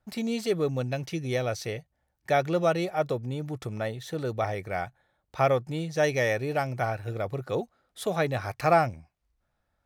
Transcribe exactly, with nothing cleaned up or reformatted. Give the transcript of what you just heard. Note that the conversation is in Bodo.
सानथांखिनि जेबो मोन्दांथि गैयालासे गाग्लोबारि आदबनि बुथुमनाय सोलो बाहायग्रा भारतनि जायगायारि रां दाहार होग्राफोरखौ सहायनो हाथारा आं!